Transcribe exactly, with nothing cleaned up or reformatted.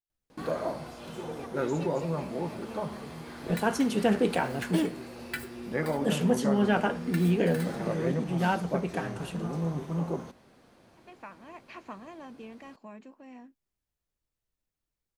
那如果我冇知道。他进去，但是被赶了出去。那什么情况下，他你一个人，一只鸭子会被赶出去的？他被妨碍，他妨碍了别人干活就会啊。